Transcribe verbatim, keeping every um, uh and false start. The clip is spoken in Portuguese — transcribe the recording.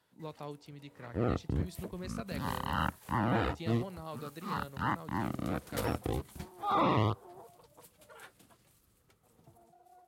lotar o time de craque. A gente viu isso no começo da década. Tinha Ronaldo, Adriano, Ronaldinho, Kaká.